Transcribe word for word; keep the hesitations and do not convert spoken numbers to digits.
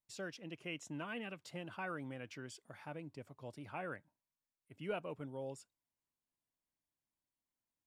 Research indicates nine out of ten hiring managers are having difficulty hiring. If you have open roles,